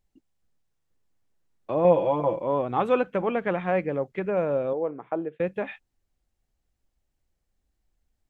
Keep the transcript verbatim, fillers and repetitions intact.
اه اه اه انا عايز اقول لك، طب اقول لك على حاجه، لو كده هو المحل فاتح.